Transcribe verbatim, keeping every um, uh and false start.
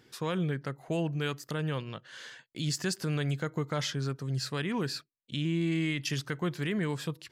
сексуально и так холодно и отстраненно. Естественно, никакой каши из этого не сварилось, и через какое-то время его все-таки